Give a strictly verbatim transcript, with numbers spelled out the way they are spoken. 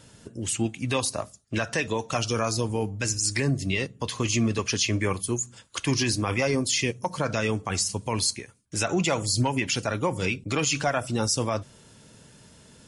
usług i dostaw. Dlatego każdorazowo bezwzględnie podchodzimy do przedsiębiorców, którzy zmawiając się okradają państwo polskie. Za udział w zmowie przetargowej grozi kara finansowa